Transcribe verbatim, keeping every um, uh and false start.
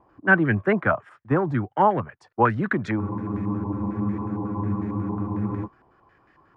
not even think of. They'll do all of it, while you can do